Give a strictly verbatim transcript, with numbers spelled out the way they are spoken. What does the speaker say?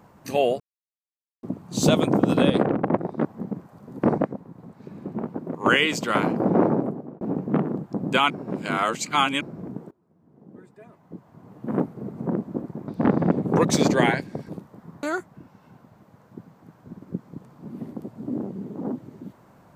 hole, seventh of the day. Rays drive. Down. Ours Onion. Where's down? Brooks's drive. There.